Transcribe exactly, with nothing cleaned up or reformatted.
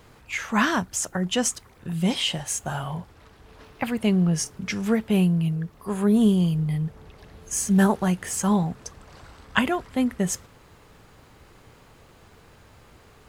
Traps are just vicious, though. Everything was dripping and green and smelt like salt. I don't think this